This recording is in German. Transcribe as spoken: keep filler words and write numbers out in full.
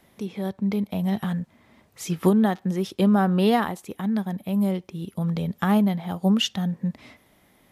die Hirten den Engel an. Sie wunderten sich immer mehr als die anderen Engel, die um den einen herumstanden.